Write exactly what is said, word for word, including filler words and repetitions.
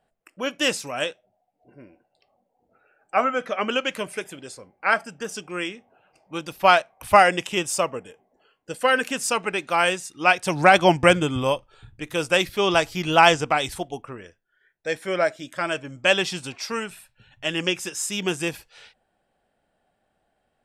with this, right? I'm a, bit, I'm a little bit conflicted with this one. I have to disagree with the fight, Fighting the Kid subreddit. The Fighting the Kid subreddit guys like to rag on Brendan a lot because they feel like he lies about his football career. They feel like he kind of embellishes the truth and it makes it seem as if